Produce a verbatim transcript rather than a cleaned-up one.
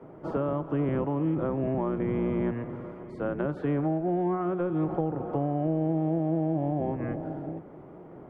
أساطير الأولين سنسمه على الخرطوم